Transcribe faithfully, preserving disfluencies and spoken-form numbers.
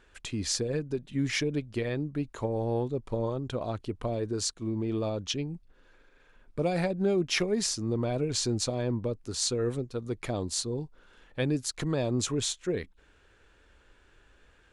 He said that you should again be called upon to occupy this gloomy lodging. But I had no choice in the matter, since I am but the servant of the council, and its commands were strict.